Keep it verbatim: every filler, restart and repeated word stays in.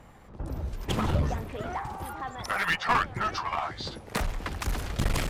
这样可以挡住他们。Enemy turret neutralized.